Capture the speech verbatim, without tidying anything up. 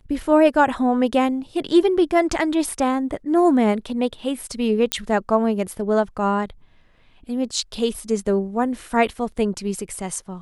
Before he got home again, he had even begun to understand that no man can make haste to be rich without going against the will of God, in which case it is the one frightful thing to be successful.